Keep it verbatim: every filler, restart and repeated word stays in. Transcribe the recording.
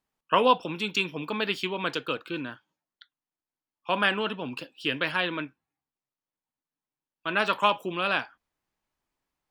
เพราะว่าผมจริงๆผมก็ไม่ได้คิดว่ามันจะเกิดขึ้นนะเพราะแมนนวลที่ผมเขียนไปให้มันมันน่าจะครอบคลุมแล้วแหละ